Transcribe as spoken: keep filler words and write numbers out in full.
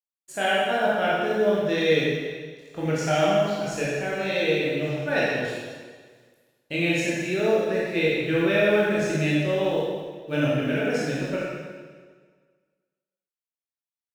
Salta la parte donde conversábamos acerca de los retos, en el sentido de que yo veo el crecimiento, bueno, primero el crecimiento